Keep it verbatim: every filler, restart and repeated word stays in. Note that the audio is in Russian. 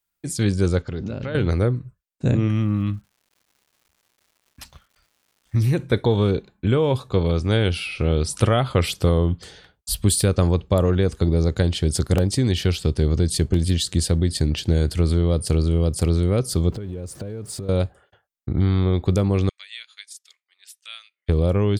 Везде закрыто, да, правильно, да? Так. М-м- Нет такого легкого, знаешь, страха, что спустя там вот пару лет, когда заканчивается карантин, еще что-то, и вот эти все политические события начинают развиваться, развиваться, развиваться, в итоге остается, м- куда можно поехать: Туркменистан, Беларусь,